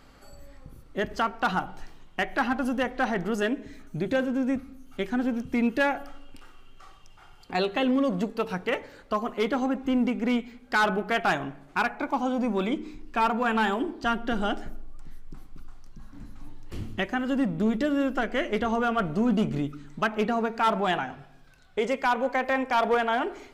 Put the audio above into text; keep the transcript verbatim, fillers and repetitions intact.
এর চারটা হাত, একটা হাতে যদি একটা হাইড্রোজেন, দুইটা যদি এখানে যদি তিনটা অ্যালকাইল মূলক যুক্ত থাকে তখন এটা হবে তিন ডিগ্রি কার্বোক্যাটায়ন। আর একটা কথা যদি বলি, কার্বো অ্যানায়ন চারটা হাত, এখানে যদি দুইটা যদি থাকে এটা হবে আমার দুই ডিগ্রি, বাট এটা হবে কার্বো অ্যানায়ন। এই যে কার্বোক্যাটায়ন কার্বো অ্যানায়ন